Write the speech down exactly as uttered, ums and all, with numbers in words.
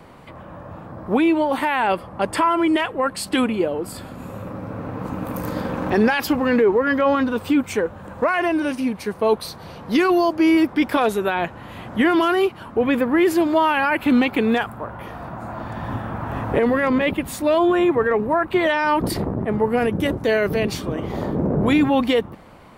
we will have Autonomy Network Studios. And that's what we're going to do. We're going to go into the future. Right into the future, folks. You will be because of that. Your money will be the reason why I can make a network. And we're going to make it slowly. We're going to work it out. And we're going to get there eventually. We will get there.